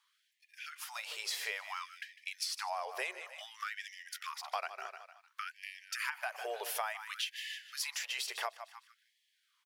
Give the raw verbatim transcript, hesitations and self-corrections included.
hopefully he's farewelled in style then, or maybe the movement's past, I don't know. But to have that Hall of Fame, which was introduced a couple